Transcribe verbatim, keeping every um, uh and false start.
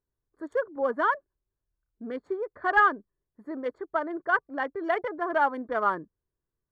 ژٕ چھکھ بوزان؟ مےٚ چھِ یہ کھران ز مےٚ چھِ پنٕنۍ کتھ لٹہ لٹہ دہراوٕنۍ پیوان۔